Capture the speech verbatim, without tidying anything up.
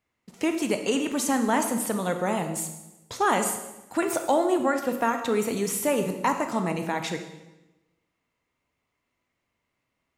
fifty to eighty percent less than similar brands. Plus, Quince only works with factories that use safe and ethical manufacturing.